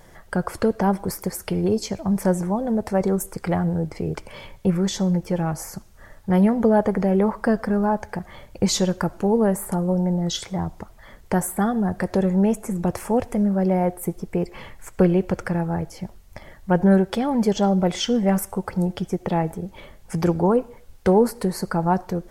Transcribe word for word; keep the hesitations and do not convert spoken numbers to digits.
как в тот августовский вечер он со звоном отворил стеклянную дверь и вышел на террасу. На нем была тогда легкая крылатка и широкополая соломенная шляпа, та самая, которая вместе с ботфортами валяется теперь в пыли под кроватью. В одной руке он держал большую вязку книг и тетрадей, в другой – толстую суковатую